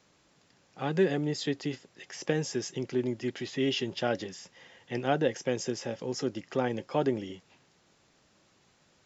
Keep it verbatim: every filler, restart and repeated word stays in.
Other administrative expenses including depreciation charges and other expenses have also declined accordingly